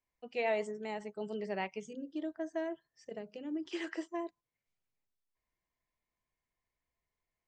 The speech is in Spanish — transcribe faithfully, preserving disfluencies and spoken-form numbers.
que a veces me hace confundir, ¿será que sí me quiero casar? ¿Será que no me quiero casar?